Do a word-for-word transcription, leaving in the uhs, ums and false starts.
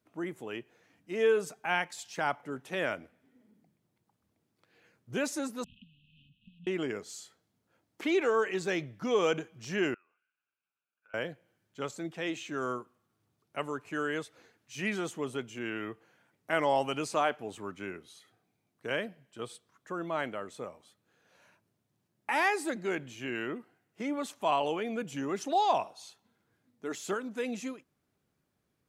briefly, is Acts chapter ten. This is the Cornelius. Peter is a good Jew. Okay? Just in case you're ever curious, Jesus was a Jew, and all the disciples were Jews. Okay? Just to remind ourselves. As a good Jew, he was following the Jewish laws. There's certain things you